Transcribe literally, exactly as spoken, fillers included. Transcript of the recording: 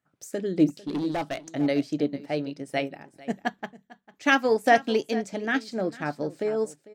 Absolutely love it. And no, she didn't pay me to say that. Travel, certainly international travel, feels